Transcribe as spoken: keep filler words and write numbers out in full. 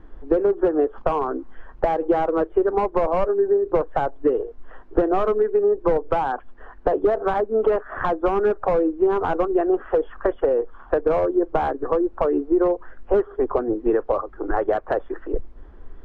دل زمستان در گرمسیر ما بهار رو میبینید با سبزه، زنا رو میبینید با برف و یه رنگ خزان پاییزی هم الان، یعنی خشخش صدای برگ‌های پاییزی رو حس میکنید زیر پاهاتون اگر تشریفیه.